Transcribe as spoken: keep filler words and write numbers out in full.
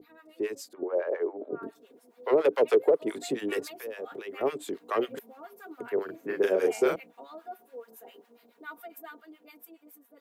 Yes, ouais, ou vraiment n'importe quoi, puis aussi l'aspect playground, tu quand même qui ont développé ça.